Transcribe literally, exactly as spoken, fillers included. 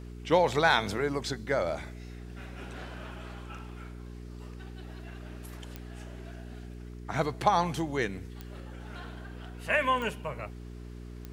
George Lansbury looks a goer. I have a pound to win. Shame on this bugger.